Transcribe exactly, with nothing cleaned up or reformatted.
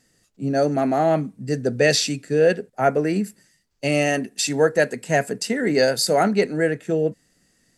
You know, my mom did the best she could, I believe, and she worked at the cafeteria. So I'm getting ridiculed.